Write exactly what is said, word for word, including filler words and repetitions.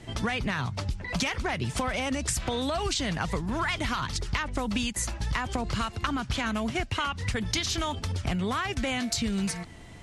right now. Get ready for an explosion of red-hot Afro beats, Afro pop, amapiano, hip-hop, traditional, and live band tunes